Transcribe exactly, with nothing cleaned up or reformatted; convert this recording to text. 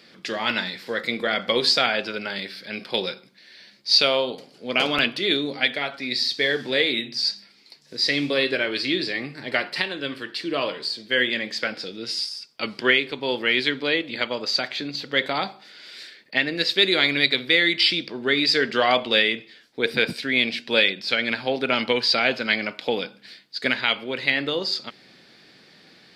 draw knife where I can grab both sides of the knife and pull it. So what I want to do, I got these spare blades, the same blade that I was using. I got ten of them for two dollars, very inexpensive. This is a breakable razor blade. You have all the sections to break off. And in this video, I'm going to make a very cheap razor draw blade with a three inch blade. So I'm going to hold it on both sides and I'm going to pull it. It's going to have wood handles.